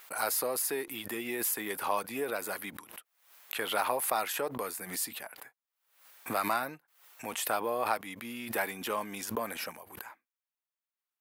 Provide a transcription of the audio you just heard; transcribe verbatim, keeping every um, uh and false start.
اساس ایده سید هادی رضوی بود که رها فرشاد بازنویسی کرده و من مجتبی حبیبی در اینجا میزبان شما بودم.